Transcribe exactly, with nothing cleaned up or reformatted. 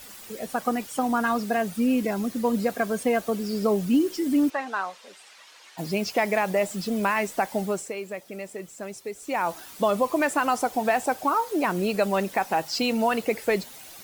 essa conexão Manaus-Brasília. Muito bom dia para você e a todos os ouvintes e internautas. A gente que agradece demais estar com vocês aqui nessa edição especial. Bom, eu vou começar a nossa conversa com a minha amiga Mônica Tati. Mônica, que foi